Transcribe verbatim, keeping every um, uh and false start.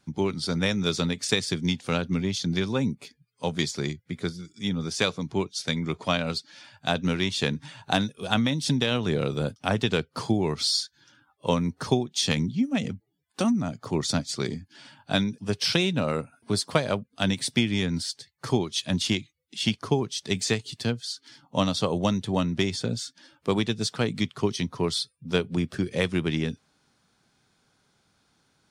importance, and then there's an excessive need for admiration. They link, obviously, because, you know, the self-importance thing requires admiration. And I mentioned earlier that I did a course on coaching. You might have done that course, actually. And the trainer was quite a, an experienced coach, and she she coached executives on a sort of one-to-one basis. But we did this quite good coaching course that we put everybody in.